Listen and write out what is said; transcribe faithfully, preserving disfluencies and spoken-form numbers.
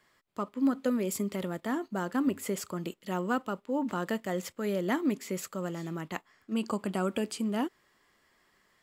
పప్పు మొత్తం వేసిన తర్వాత బాగా మిక్స్ చేసుకోండి. రవ్వ పప్పు బాగా కలిసిపోయేలా మిక్స్ చేసుకోవాలన్నమాట. మీకు ఒక డౌట్ వచ్చిందా?